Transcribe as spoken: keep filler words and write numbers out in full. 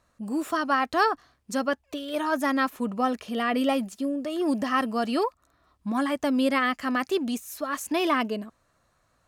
गुफाबाट जब तेह्रजना फुटबल खेलाडीलाई जिउँदै उद्धार गरियो, मलाई त मेरा आँखामाथि विश्वास नै लागेन।